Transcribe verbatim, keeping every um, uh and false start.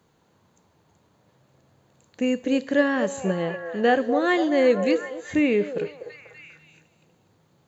Ты прекрасная, нормальная, без цифр.